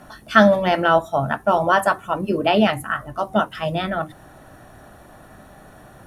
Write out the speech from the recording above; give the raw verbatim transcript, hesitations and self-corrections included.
ทางโรงแรมเราขอรับรองว่าจะพร้อมอยู่ได้อย่างสะอาดแล้วก็ปลอดภัยแน่นอน